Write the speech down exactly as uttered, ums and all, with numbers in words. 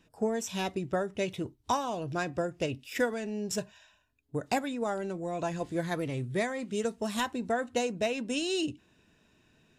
Of course, happy birthday to all of my birthday childrens. Wherever you are in the world, I hope you're having a very beautiful happy birthday, baby.